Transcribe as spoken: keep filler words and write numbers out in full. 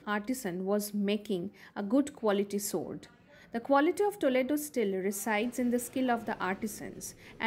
artisan was making a good quality sword. The quality of Toledo steel resides in the skill of the artisans and